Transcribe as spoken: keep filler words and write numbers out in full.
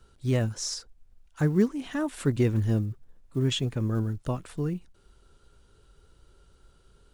Yes, I really have forgiven him, Grushenka murmured thoughtfully.